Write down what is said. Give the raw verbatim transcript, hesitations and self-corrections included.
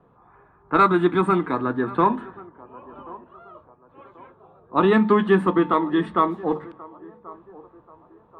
Teraz będzie piosenka dla dziewcząt. Orientujcie sobie tam gdzieś tam od